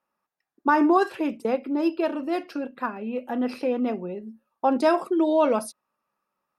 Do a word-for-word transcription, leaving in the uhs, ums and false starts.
Mae modd rhedeg neu gerdded trwy'r cae yn y lle newydd, ond dewch nôl os